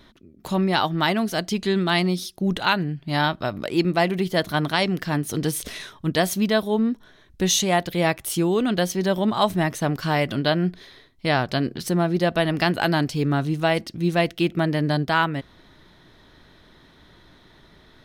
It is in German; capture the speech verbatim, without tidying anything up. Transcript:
kommen ja auch Meinungsartikel, meine ich, gut an, ja, eben weil du dich da dran reiben kannst und das, und das wiederum beschert Reaktion und das wiederum Aufmerksamkeit und dann, ja, dann sind wir wieder bei einem ganz anderen Thema. Wie weit, wie weit geht man denn dann damit?